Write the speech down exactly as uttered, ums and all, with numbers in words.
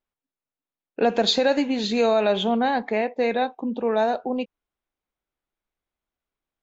La tercera divisió a la zona aquest era controlada únicament per Espanya.